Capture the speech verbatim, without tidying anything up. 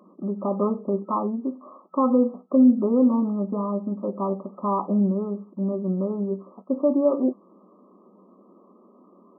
visitar três países, talvez estender, né, minha viagem para a Itália para ficar um mês, um mês e meio, que seria o